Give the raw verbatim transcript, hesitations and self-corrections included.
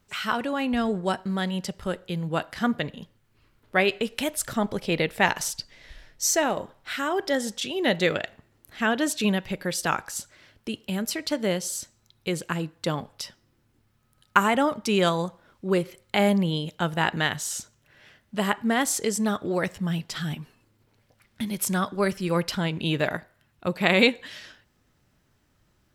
how do I know what money to put in what company, right? It gets complicated fast. So how does Gina do it? How does Gina pick her stocks? The answer to this is I don't. I don't deal with any of that mess. That mess is not worth my time. And it's not worth your time either, okay?